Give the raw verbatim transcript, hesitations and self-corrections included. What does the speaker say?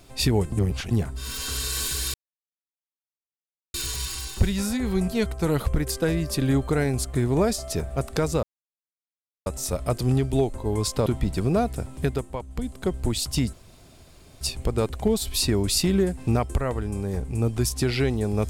сегодняшнего дня. Призывы некоторых представителей украинской власти отказаться от внеблокового статуса вступить в НАТО – это попытка пустить под откос все усилия, направленные на достижение национального